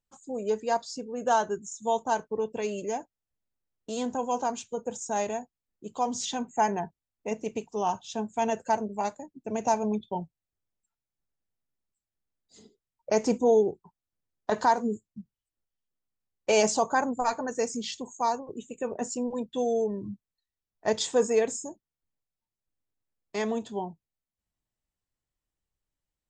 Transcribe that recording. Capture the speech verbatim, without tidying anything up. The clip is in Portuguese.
fui, havia a possibilidade de se voltar por outra ilha, e então voltámos pela terceira, e come-se chanfana, é típico de lá, chanfana de carne de vaca, também estava muito bom. É tipo, a carne, é só carne de vaca, mas é assim estufado, e fica assim muito a desfazer-se, é muito bom.